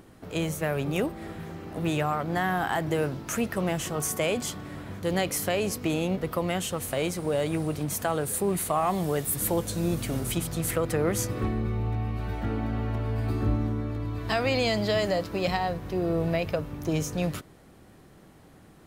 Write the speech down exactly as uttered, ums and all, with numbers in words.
is very new. We are now at the pre-commercial stage. The next phase being the commercial phase, where you would install a full farm with forty to fifty floaters. I really enjoy that we have to make up this new